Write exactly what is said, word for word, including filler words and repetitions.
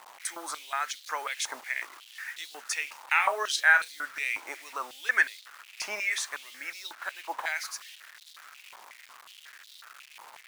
Tools and Logic Pro X Companion. It will take hours out of your day. It will eliminate tedious and remedial technical tasks